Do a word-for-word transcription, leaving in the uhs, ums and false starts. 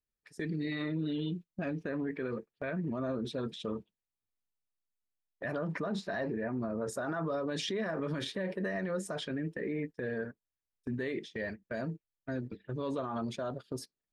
كسبني يعني، يعني تعمل كده بقى فاهم، وانا مش عارف الشغل. يعني ما طلعش تعادل يا عم، بس انا بمشيها بمشيها كده يعني، بس عشان انت ايه ت- تتضايقش يعني فاهم، حفاظا على مشاعر الخصم.